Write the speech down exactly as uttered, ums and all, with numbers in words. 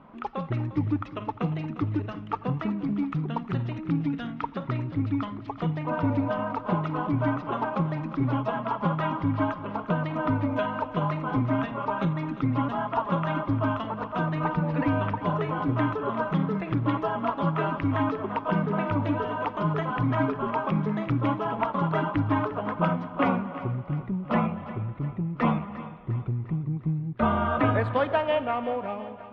Estoy tan enamorado